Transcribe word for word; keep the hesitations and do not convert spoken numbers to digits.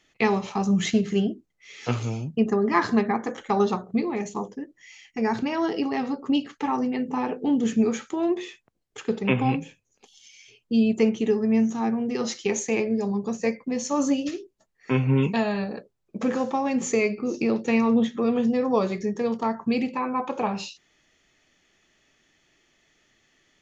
ela faz um chifrinho, Uhum. então agarro na gata, porque ela já comeu a essa altura, agarro nela e levo comigo para alimentar um dos meus pombos, porque eu tenho Uhum. pombos, e tenho que ir alimentar um deles que é cego e ele não consegue comer sozinho, Uhum. ah, porque ele, para além de cego, ele tem alguns problemas neurológicos, então ele está a comer e está a andar para trás.